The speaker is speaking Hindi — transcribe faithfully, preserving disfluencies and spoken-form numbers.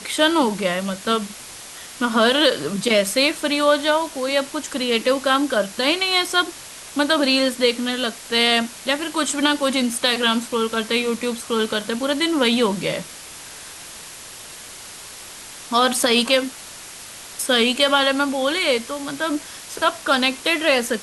एक्शन हो गया है, मतलब मैं हर जैसे ही फ्री हो जाओ कोई अब कुछ क्रिएटिव काम करता ही नहीं है, सब मतलब रील्स देखने लगते हैं या फिर कुछ भी ना कुछ इंस्टाग्राम स्क्रॉल करते हैं, यूट्यूब स्क्रॉल करते हैं, पूरा दिन वही हो गया है। और सही के सही के बारे में बोले तो मतलब सब कनेक्टेड रह सकते